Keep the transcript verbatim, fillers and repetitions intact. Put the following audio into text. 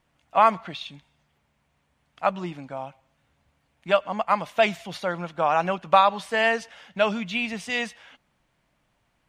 Oh, I'm a Christian. I believe in God. Yep, I'm a, I'm a faithful servant of God. I know what the Bible says, know who Jesus is.